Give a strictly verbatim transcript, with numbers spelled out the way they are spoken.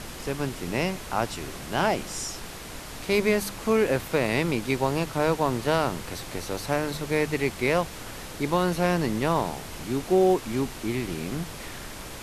세븐틴의 아주 나이스. 케이비에스 쿨 에프엠 이기광의 가요광장 계속해서 사연 소개해드릴게요. 이번 사연은요 육오육일 님